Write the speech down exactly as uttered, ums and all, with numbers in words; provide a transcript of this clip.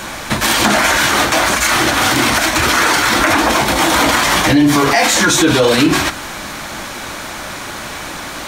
And then for extra stability,